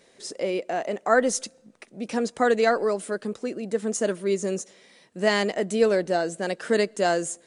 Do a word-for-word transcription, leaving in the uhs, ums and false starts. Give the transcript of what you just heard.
A, uh, an artist becomes part of the art world for a completely different set of reasons than a dealer does, than a critic does.